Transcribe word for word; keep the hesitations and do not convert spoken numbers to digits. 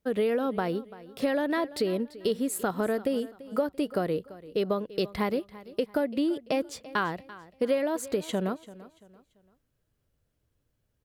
ରେଳବାଇ, ଖେଳନା ଟ୍ରେନ୍ ଏହି ସହର ଦେଇ ଗତି କରେ ଏବଂ ଏଠାରେ ଏକ ଡି ଏଚ୍ ଆର୍ ରେଳ ଷ୍ଟେସନ